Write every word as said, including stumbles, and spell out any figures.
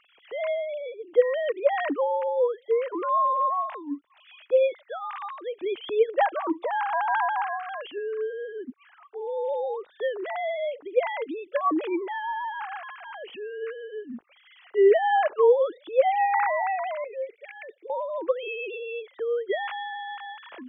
deviendront serments et sans réfléchir davantage, on se met bien vite en ménage. Le beau ciel s'assombrit soudain.